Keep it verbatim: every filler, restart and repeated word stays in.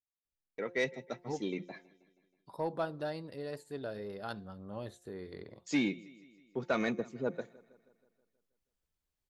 Creo que esta está Hope, facilita. Hope Van Dyne era este, la de Ant-Man, ¿no? Este. Sí, justamente, fíjate.